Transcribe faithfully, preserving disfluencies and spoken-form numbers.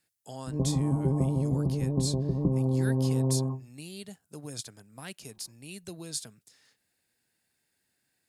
onto your kids. And your kids need the wisdom, and my kids need the wisdom